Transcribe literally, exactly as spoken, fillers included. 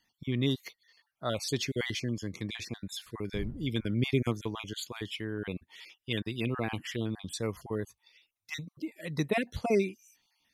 unique uh, situations and conditions for the even the meeting of the legislature and, and the interaction and so forth. Did, did that play